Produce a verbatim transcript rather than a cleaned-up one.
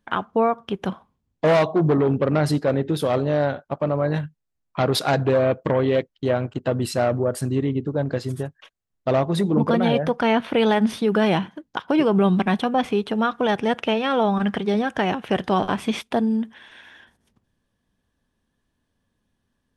Upwork gitu. Oh, aku belum pernah sih kan itu soalnya apa namanya? Harus ada proyek yang kita bisa buat sendiri gitu kan Kak Cynthia. Kalau aku sih belum pernah Bukannya ya. itu kayak freelance juga ya? Aku juga belum pernah coba sih. Cuma aku lihat-lihat kayaknya lowongan kerjanya kayak virtual assistant.